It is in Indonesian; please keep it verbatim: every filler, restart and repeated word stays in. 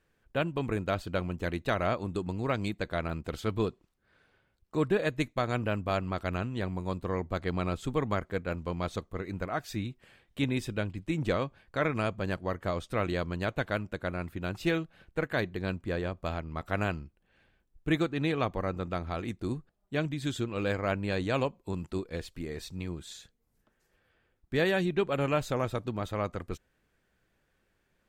dan pemerintah sedang mencari cara untuk mengurangi tekanan tersebut. Kode etik pangan dan bahan makanan yang mengontrol bagaimana supermarket dan pemasok berinteraksi kini sedang ditinjau karena banyak warga Australia menyatakan tekanan finansial terkait dengan biaya bahan makanan. Berikut ini laporan tentang hal itu yang disusun oleh Rania Yalop untuk S B S News. Biaya hidup adalah salah satu masalah terbesar